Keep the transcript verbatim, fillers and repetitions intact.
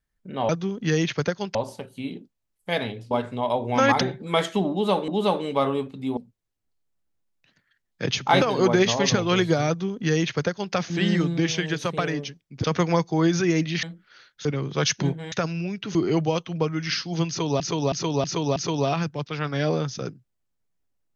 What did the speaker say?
Nossa, E aí, tipo, até quando. que diferente. Pode no- alguma Não, então. máquina. Mas tu usa, algum- usa algum barulho de É tipo, não, eu white deixo o noise, alguma ventilador coisa assim? ligado, e aí, tipo, até quando tá frio, eu deixo ele em Hum, direção à parede. sim. Então, pra alguma coisa, e aí diz. Entendeu? Só, tipo, Uhum. tá muito frio. Eu boto um barulho de chuva no celular, celular, celular, celular, celular, boto na janela, sabe?